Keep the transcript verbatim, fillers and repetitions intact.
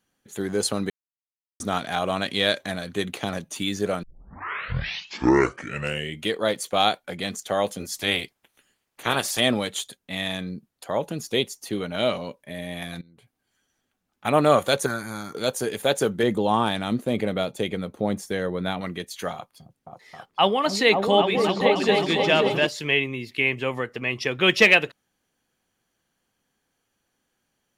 through this one because it's not out on it yet, and I did kind of tease it on in a get right spot against Tarleton State. Kind of sandwiched, and Tarleton State's two and oh, and I don't know if that's a that's a if that's a big line. I'm thinking about taking the points there when that one gets dropped. I want to say Colby. So Colby does a good job of estimating these games over at the main show. Go check out the